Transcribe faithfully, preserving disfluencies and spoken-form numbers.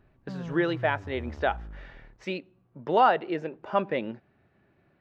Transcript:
This is really fascinating stuff. See, blood isn't pumping